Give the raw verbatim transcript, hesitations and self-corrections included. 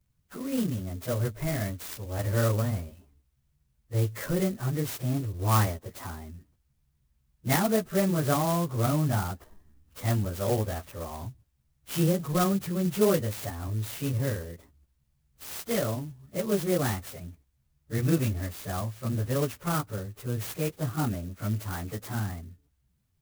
screaming until her parents led her away. They couldn't understand why at the time. Now that Prim was all grown up, Tem was old after all, she had grown to enjoy the sounds she heard. Still, it was relaxing, removing herself from the village proper to escape the humming from time to time.